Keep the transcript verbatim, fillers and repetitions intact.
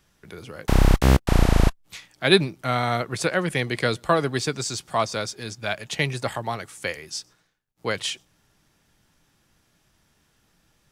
It is right. I didn't uh, reset everything because part of the reset this is process is that it changes the harmonic phase, which